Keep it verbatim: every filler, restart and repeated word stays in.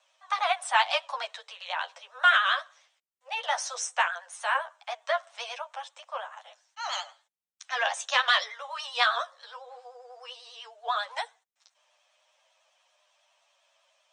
L'apparenza è come tutti gli altri, ma nella sostanza è davvero particolare. Mm. Allora, si chiama Luoyang, Luoyang.